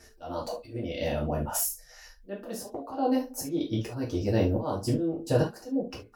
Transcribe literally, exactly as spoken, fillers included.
だなというふうに思います。やっぱりそこからね、次行かなきゃいけないのは自分じゃなくても結